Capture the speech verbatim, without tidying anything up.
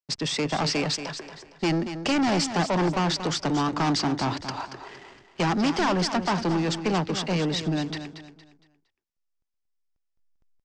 siitä asiasta, niin kenestä on vastustamaan kansan tahtoa? Ja mitä olisi tapahtunut, jos Pilatus ei olisi myöntynyt?